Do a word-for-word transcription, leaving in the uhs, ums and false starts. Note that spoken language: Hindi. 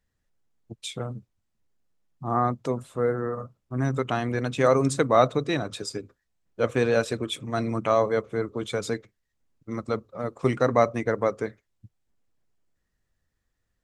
अच्छा। हाँ तो फिर उन्हें तो टाइम देना चाहिए, और उनसे बात होती है ना अच्छे से, या फिर ऐसे कुछ मन मुटाव, या फिर कुछ ऐसे मतलब अ, खुलकर बात नहीं कर पाते।